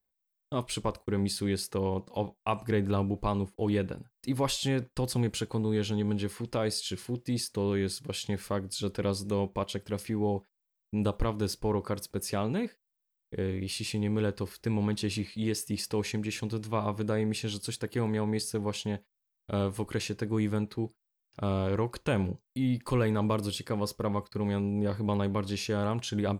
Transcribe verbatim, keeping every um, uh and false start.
A w przypadku remisu jest to upgrade dla obu panów o jeden. I właśnie to, co mnie przekonuje, że nie będzie footice czy footies, to jest właśnie fakt, że teraz do paczek trafiło naprawdę sporo kart specjalnych. Jeśli się nie mylę, to w tym momencie jest ich sto osiemdziesiąt dwa, a wydaje mi się, że coś takiego miało miejsce właśnie w okresie tego eventu rok temu. I kolejna bardzo ciekawa sprawa, którą ja, ja chyba najbardziej się jaram, czyli